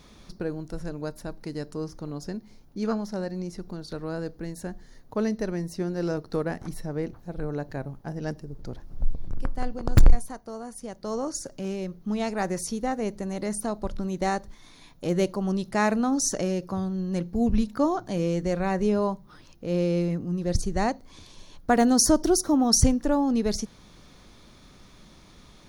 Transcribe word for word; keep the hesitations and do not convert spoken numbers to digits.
Preguntas al WhatsApp que ya todos conocen y vamos a dar inicio con nuestra rueda de prensa con la intervención de la doctora Isabel Arreola Caro. Adelante, doctora. ¿Qué tal? Buenos días a todas y a todos. Eh, muy agradecida de tener esta oportunidad eh, de comunicarnos eh, con el público eh, de Radio eh, Universidad. Para nosotros como centro universitario,